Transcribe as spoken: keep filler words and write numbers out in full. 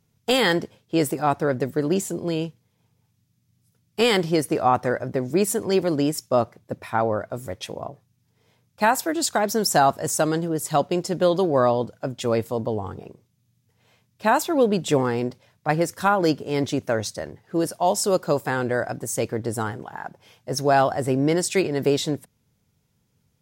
And he is the author of the recently and he is the author of the recently released book, The Power of Ritual. Casper describes himself as someone who is helping to build a world of joyful belonging. Casper will be joined by his colleague Angie Thurston, who is also a co-founder of the Sacred Design Lab, as well as a ministry innovation